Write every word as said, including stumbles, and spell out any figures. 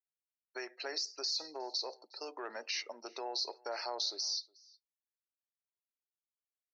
They placed the symbols of the pilgrimage on the doors of their houses.